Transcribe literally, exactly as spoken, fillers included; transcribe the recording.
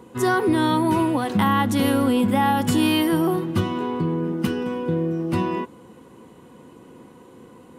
Don't know what I'd do without you.